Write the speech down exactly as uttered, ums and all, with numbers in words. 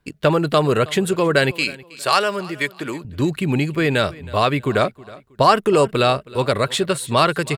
తమను తాము రక్షించుకోవడానికి చాలా మంది వ్యక్తులు దూకి మునిగిపోయిన బావి కూడా పార్క్ లోపల ఒక రక్షిత స్మారక చిహ్నం.